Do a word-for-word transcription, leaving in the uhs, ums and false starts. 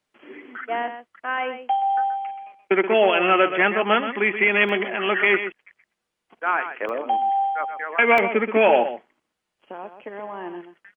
Yes. Aye. To the call, another gentleman. Please see your name and location. Hi. Hello. Hi, welcome to the call. South Carolina.